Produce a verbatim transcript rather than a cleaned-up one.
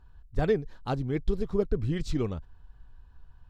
জানেন, আজ মেট্রোতে খুব একটা ভিড় ছিল না।